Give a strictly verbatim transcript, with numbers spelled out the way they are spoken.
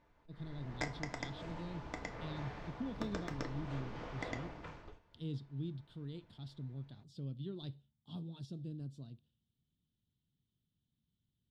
kind of like not so fashionably. And the cool thing about what we do this year is we'd create custom workouts. So if you're like, I want something that's like